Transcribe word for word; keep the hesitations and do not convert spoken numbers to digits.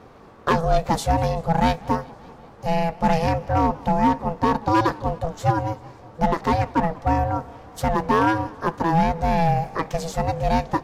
adjudicaciones incorrectas. Eh, por ejemplo, te voy a contar todas las construcciones de las calles para el pueblo, se las daban a través de adquisiciones directas